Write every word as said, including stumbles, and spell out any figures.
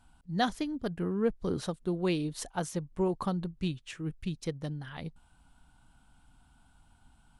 Nothing but the ripples of the waves as they broke on the beach repeated the night.